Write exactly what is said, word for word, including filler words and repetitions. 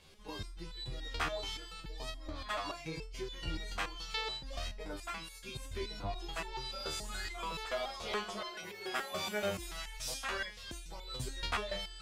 Buzz dipping in the Porsche. Got my head dripping in this Porsche truck. And I'm ski ski spitting off the tour bus. I'm a car, I'm trying to hit the Porsche. Fresh, falling to the deck.